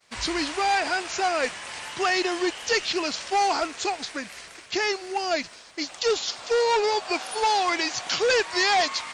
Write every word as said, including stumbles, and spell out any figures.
To his right hand side, played a ridiculous forehand topspin, came wide, he's just fallen on the floor and it's clipped the edge.